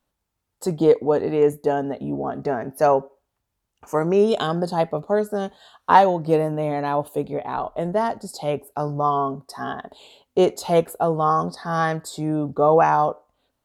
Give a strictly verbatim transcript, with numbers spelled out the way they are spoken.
to get what it is done that you want done. So for me, I'm the type of person, I will get in there and I will figure it out. And that just takes a long time. It takes a long time to go out,